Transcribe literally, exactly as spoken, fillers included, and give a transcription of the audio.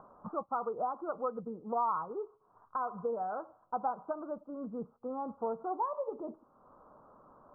also probably accurate word to be lies out there about some of the things you stand for. So I wanted to get